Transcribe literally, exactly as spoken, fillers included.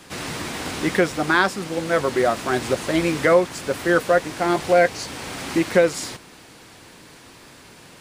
because the masses will never be our friends. The fainting goats, the fear-frightening complex, because